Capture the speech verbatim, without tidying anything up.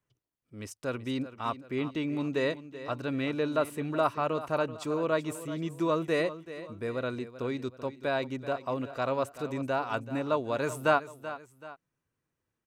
Mister bean ಆ painting ಮುಂದೆ ಅದ್ರ ಮೇಲೆಲ್ಲ ಸಿಂಬ್ಳ ಹಾರೋ ಥರ ಜೋರಾಗಿ ಸೀನಿದ್ದೂ ಅಲ್ದೇ ಬೆವರಲ್ಲಿ ತೊಯ್ದು ತೊಪ್ಪೆ ಆಗಿದ್ದ ಅವ್ನ್ ಕರವಸ್ತ್ರದಿಂದ ಅದ್ನೆಲ್ಲ ಒರೆಸ್ದ.